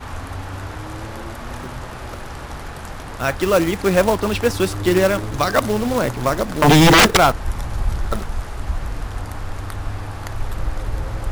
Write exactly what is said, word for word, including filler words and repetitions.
Aquilo ali foi revoltando as pessoas, porque ele era vagabundo, moleque, vagabundo.